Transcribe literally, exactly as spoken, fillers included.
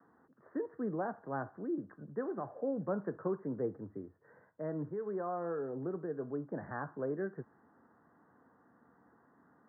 since we left last week, there was a whole bunch of coaching vacancies. And here we are a little bit a week and a half later.